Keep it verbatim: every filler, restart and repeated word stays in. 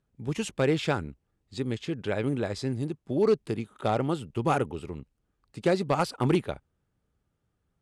بہٕ چھس پریشان ز مےٚ چھ ڈرایونگ لائسنہِ ہٕنٛد پوٗرٕ طریقہٕ کار منٛز دوبارٕ گزرن تکیاز بہٕ آس امریکہ۔